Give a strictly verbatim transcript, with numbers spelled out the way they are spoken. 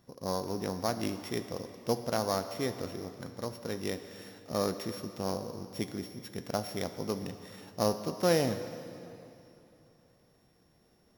ľuďom vadí, či je to doprava, či je to životné prostredie, či sú to cyklistické trasy a podobne. Toto je